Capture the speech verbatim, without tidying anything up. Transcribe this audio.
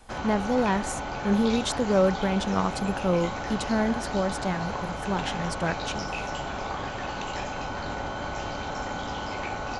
Nevertheless, when he reached the road branching off to the cove, he turned his horse down with a flush on his dark cheek.